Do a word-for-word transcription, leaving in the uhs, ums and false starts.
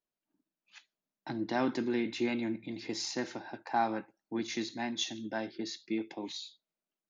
Undoubtedly genuine in his Sefer HaKavod, which is mentioned by his pupils.